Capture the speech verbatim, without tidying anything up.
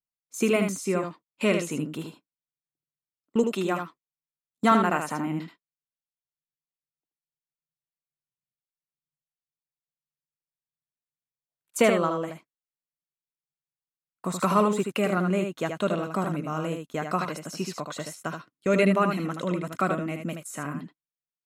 Silensio, Helsinki. Lukija Janna Räsänen. Sellalle. Koska halusit kerran leikkiä todella karmivaa leikkiä kahdesta siskoksesta, joiden vanhemmat olivat kadonneet metsään.